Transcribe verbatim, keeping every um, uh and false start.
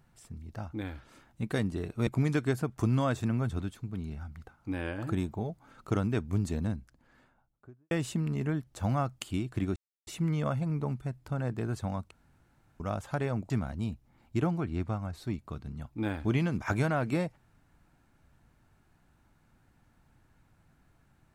있습니다. 네. 그러니까 이제 왜 국민들께서 분노하시는 건 저도 충분히 이해합니다. 네. 그리고 그런데 문제는 그들의 심리를 정확히 그리고 심리와 행동 패턴에 대해서 정확히 사례 연구지만이 이런 걸 예방할 수 있거든요. 네. 우리는 막연하게